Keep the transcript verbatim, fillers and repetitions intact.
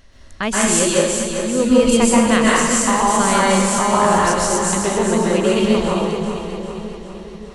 I see it. You will be a second Max, all science, all apps, and a woman waiting at home.